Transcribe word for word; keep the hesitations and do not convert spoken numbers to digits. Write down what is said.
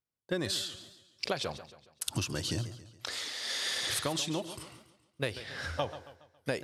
Dennis. Klaas-Jan. Hoe is het met je? Vakantie nog? Nee. Oh. Nee,